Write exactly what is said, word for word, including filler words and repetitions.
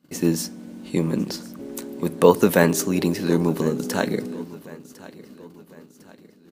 is humans, with both events leading to the removal of the tiger.